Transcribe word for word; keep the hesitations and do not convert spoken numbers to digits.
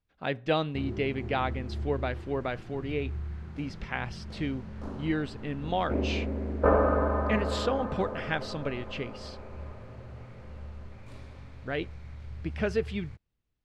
I've done the David Goggins four by four by forty-eight these past two years in March. And it's so important to have somebody to chase, right? Because if you